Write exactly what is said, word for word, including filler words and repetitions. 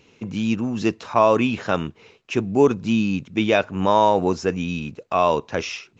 دیروز تاریخم که بردید به یغما و زدید آتش